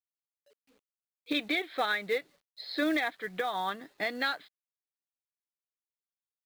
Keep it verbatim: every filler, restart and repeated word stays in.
He did find it soon after dawn, and not